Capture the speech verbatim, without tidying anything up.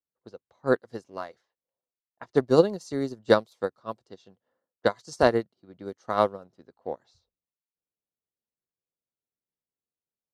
was a part of his life. After building a series of jumps for a competition, Josh decided he would do a trial run through the course.